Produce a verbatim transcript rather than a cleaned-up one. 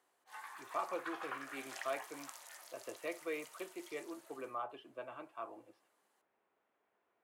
Die Fahrversuche hingegen zeigten, dass der Segway prinzipiell unproblematisch in seiner Handhabung ist.